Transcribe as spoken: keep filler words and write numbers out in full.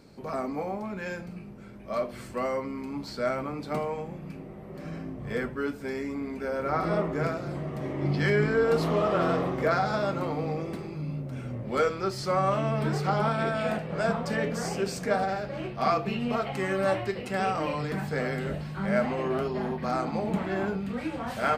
By morning, up from San Antonio, everything that I've got is just what I've got on. When the sun is high, that Texas sky, I'll be bucking at the county fair. Amarillo by morning.